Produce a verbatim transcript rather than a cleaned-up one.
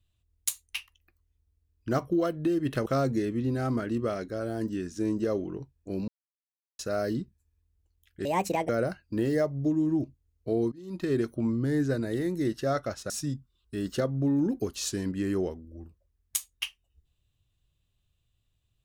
Nakuwadde ebitabo kaaga ebirina amaliba aga langi ez'enjawulo omuli omusaayi, eya kiragala n'eya bbululu. Obinteere ku mmeeza naye ng'ekyakasasi ekya bbululu okisembyeyo waggulu.